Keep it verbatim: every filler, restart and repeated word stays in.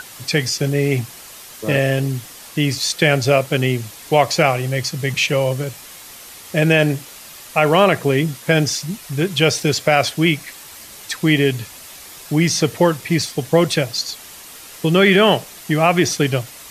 He takes the knee, right. and he stands up and he walks out. He makes a big show of it. And then, ironically, Pence, th- just this past week, tweeted, "We support peaceful protests." Well, no, you don't. You obviously don't.